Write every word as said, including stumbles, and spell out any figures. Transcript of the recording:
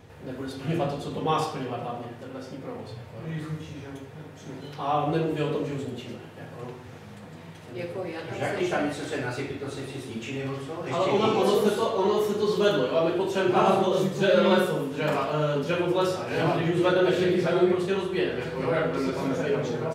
Nebude splňovat to, co to má splňovat, hlavně ten lesní provoz. A nemluví o tom, že ho zničíme. Jako. Jako jak ty šanice se nasypí, to se si zničí nebo co? Ale ono, ono, se to, ono se to zvedlo, jo? A my potřebujeme dřevo, dřevo v lesa, že? A když už zvedneme, ještě ty zemí prostě rozbijeme.